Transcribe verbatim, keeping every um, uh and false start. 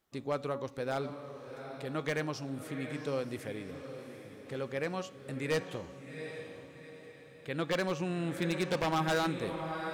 veinticuatro a Cospedal que no queremos un finiquito en diferido, que lo queremos en directo, que no queremos un finiquito para más adelante.